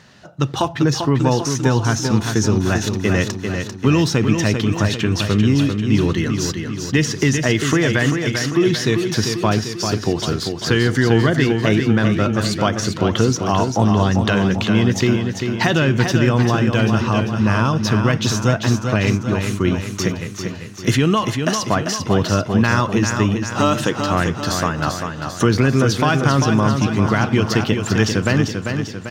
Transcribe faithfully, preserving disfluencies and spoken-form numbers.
The populist, the populist revolt still has some fizzle left in it. In it. We'll also be taking questions from you, the audience. This is a free event exclusive to Spike supporters. So if you're already a member of Spike supporters, our online donor community, head over to the online donor hub now to register and claim your free ticket. If you're not a Spike supporter, now is the perfect time to sign up. For as little as five pounds a month, you can grab your ticket for this event.